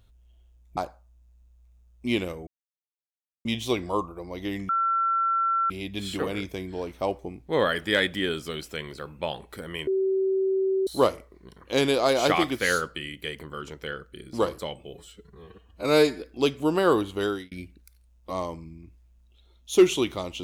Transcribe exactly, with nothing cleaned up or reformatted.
not, you know, you just, like, murdered him. Like, he didn't sure. do anything to, like, help him. Well, right. The idea is those things are bunk. I mean... Right. And it, I, Shock I think it's... therapy, gay conversion therapy. Is, right. It's all bullshit. Yeah. And I, like, Romero is very, um, socially conscious